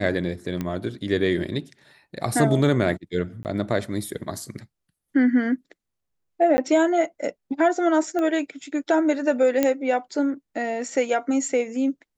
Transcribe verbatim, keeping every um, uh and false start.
hayallerin, hedeflerin vardır ileriye yönelik. E, aslında Evet. bunları merak ediyorum. Ben de paylaşmanı istiyorum aslında. Hı hı. Evet yani e, her zaman aslında böyle küçüklükten beri de böyle hep yaptığım, e, se yapmayı sevdiğim